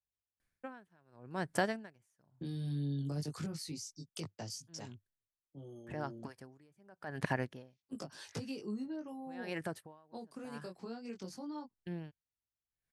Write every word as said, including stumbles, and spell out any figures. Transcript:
싫어하는 사람은 얼마나 짜증나겠어. 음, 맞아. 그럴 수 있, 있겠다, 진짜. 음. 어. 그래갖고 이제 우리의 생각과는 다르게. 그러니까 되게 의외로 고양이를 더 좋아하고. 어, 있었다. 그러니까 고양이를 더 선호하고. 음.